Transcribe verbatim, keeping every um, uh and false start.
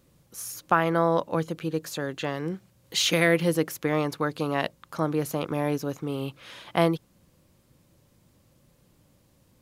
spinal orthopedic surgeon, shared his experience working at Columbia Saint Mary's with me. And